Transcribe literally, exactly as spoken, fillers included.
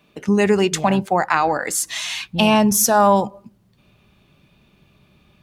like literally twenty-four yeah. hours. Yeah. And so